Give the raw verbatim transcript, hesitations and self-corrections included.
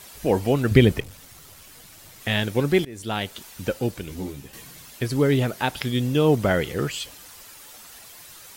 for vulnerability. And vulnerability is like the open wound. It's where you have absolutely no barriers.